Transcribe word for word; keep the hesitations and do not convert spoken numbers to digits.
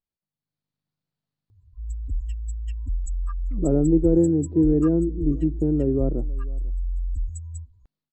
Barandikaren Etxeberean bizi zen Laibarra.